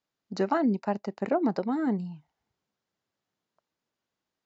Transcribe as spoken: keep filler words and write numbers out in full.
Giovanni parte per Roma domani.